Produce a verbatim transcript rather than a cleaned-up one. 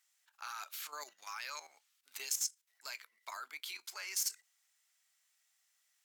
Uh, for a while, this, like, barbecue place